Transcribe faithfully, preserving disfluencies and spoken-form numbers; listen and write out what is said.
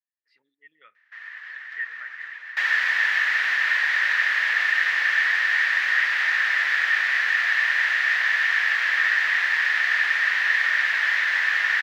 Şimdi geliyor. Kendimden geliyor.